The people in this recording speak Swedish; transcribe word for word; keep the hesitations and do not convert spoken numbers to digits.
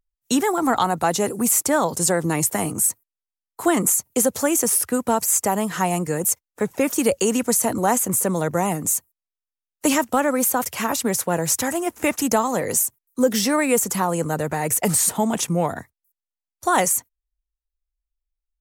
Even when we're on a budget, we still deserve nice things. Quince is a place to scoop up stunning high-end goods for fifty to eighty percent less than similar brands. They have buttery soft cashmere sweaters starting at fifty dollars, luxurious Italian leather bags, and so much more. Plus,